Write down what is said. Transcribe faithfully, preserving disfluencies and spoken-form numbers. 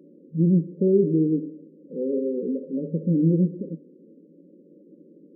il fait de euh, la, la façon numérique